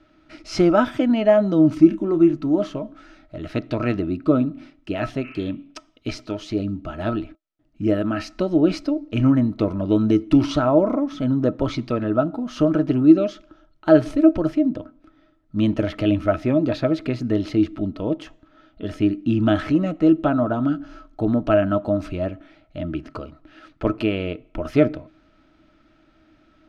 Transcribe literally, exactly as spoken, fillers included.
se va generando un círculo virtuoso, el efecto red de Bitcoin, que hace que esto sea imparable. Y además todo esto en un entorno donde tus ahorros en un depósito en el banco son retribuidos al cero por ciento, mientras que la inflación ya sabes que es del seis punto ocho por ciento. Es decir, imagínate el panorama como para no confiar en Bitcoin. Porque, por cierto,